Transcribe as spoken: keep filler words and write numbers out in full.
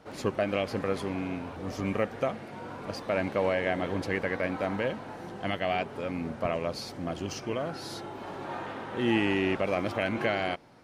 Sorprendre sempre és un, és un repte. Esperem que ho haguem aconseguit aquest any també. Hem acabat amb paraules majúscules i, per tant, esperem que